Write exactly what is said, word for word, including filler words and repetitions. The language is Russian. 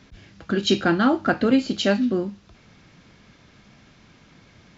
Включи канал, который сейчас был.